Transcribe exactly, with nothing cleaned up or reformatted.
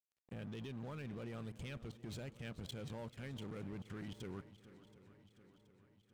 And they didn't want anybody on the campus because that campus has all kinds of redwood trees that were